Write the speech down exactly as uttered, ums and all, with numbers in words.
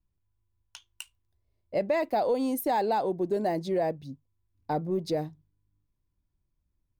Ebee ka onyeisiala obodo Naịjirịa bi? Abuja.